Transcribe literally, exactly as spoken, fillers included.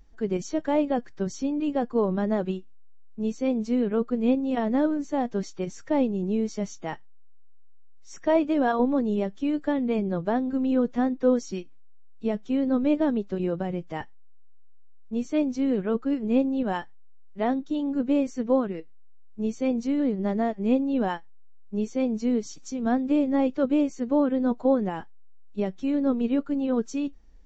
区で社会学と心理学を学び、にせんじゅうろくねんにアナウンサーとしてスカイに入社した。スカイでは主に野球関連の番組を担当し、野球の女神と呼ばれた。にせんじゅうろくねんには、ランキングベースボール、にせんじゅうななねんには、にせんじゅうななマンデーナイトベースボールのコーナー、野球の魅力に陥った。